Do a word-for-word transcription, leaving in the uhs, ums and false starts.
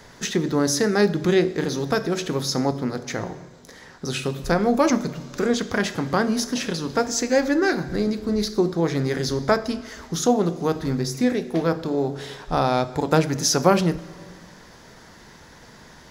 ще ви донесе най-добри резултати още в самото начало. Защото това е много важно, като тръгнеш да правиш кампания, искаш резултати сега и веднага. Никой не иска отложени резултати, особено когато инвестира и когато а, продажбите са важни.